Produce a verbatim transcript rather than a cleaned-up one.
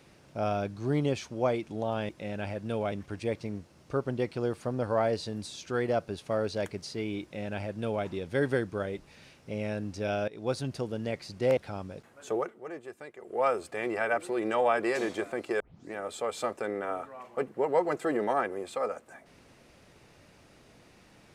uh, greenish white line, and I had no idea, projecting perpendicular from the horizon straight up as far as I could see, and I had no idea. Very, very bright. And uh, it wasn't until the next day, comet. So what, what did you think it was, Dan? You had absolutely no idea? Did you think you, you know, saw something? Uh, what, what went through your mind when you saw that thing?